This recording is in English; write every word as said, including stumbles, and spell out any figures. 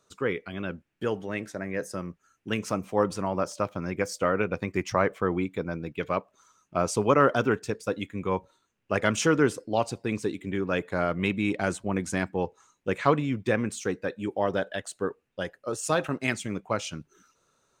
great. I'm going to build links and I get some links on Forbes and all that stuff. And they get started. I think they try it for a week and then they give up. Uh, so what are other tips that you can go, like, I'm sure there's lots of things that you can do. Like uh, maybe as one example, like how do you demonstrate that you are that expert? Like aside from answering the question,